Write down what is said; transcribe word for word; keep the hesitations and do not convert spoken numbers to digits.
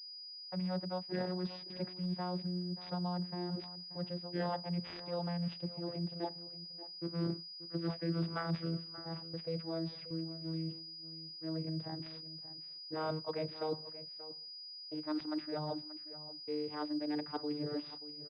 And he has about there was sixty thousand some odd fans, which is a lot, and it still managed to fill into that. Mm-hmm. Because the stage was massive. The stage was really, really intense. Um, okay, so he comes to Montreal. He hasn't been in a couple of years.